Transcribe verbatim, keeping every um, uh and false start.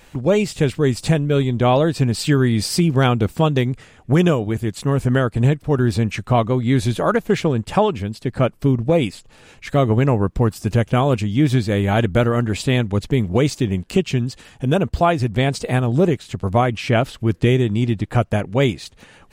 Waste has raised ten million dollars in a Series C round of funding. Winnow, with its North American headquarters in Chicago, uses artificial intelligence to cut food waste. Chicago Winnow reports the technology uses A I to better understand what's being wasted in kitchens and then applies advanced analytics to provide chefs with data needed to cut that waste.